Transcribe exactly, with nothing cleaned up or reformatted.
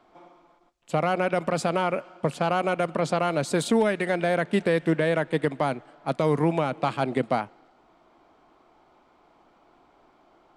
sarana dan prasarana, prasarana dan prasarana sesuai dengan daerah kita, yaitu daerah kegempaan atau rumah tahan gempa.